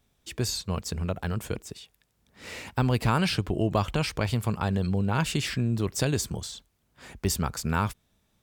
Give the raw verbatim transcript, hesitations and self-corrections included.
bis neunzehnhunderteinundvierzig. Amerikanische Beobachter sprechen von einem monarchischen Sozialismus. Bismarcks Nachfolger